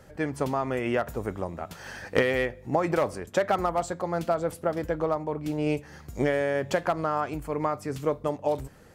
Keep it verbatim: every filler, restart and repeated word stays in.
tym, co mamy i jak to wygląda. E, moi drodzy, czekam na Wasze komentarze w sprawie tego Lamborghini, e, czekam na informację zwrotną od